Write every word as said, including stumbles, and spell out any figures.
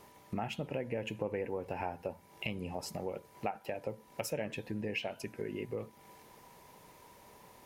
Másnap reggel csupa vér volt a háta, ennyi haszna volt, látjátok, a szerencsetündér sárcipőjéből.